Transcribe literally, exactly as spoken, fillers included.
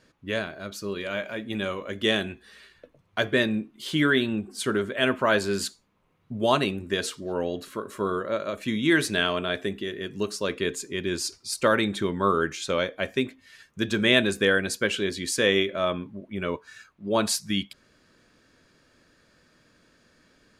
Yeah, absolutely. I, I, you know, again, I've been hearing sort of enterprises wanting this world for, for a, a few years now. And I think it, it looks like it's, it is starting to emerge. So I, I think the demand is there. And especially as you say, um, you know, once the